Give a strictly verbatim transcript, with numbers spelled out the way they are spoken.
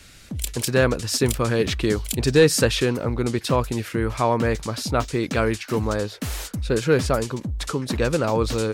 And today I'm at the Synthor H Q. In today's session I'm going to be talking you through how I make my Snap Heat garage drum layers. So it's really starting to come together now as a